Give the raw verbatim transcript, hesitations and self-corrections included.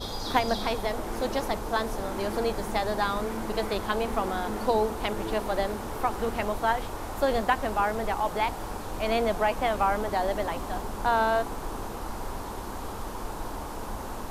climatize them. So just like plants, you know, they also need to settle down because they come in from a cold temperature for them. Frogs do camouflage. So in a dark environment, they're all black. And then in a brighter environment, they're a little bit lighter. Uh,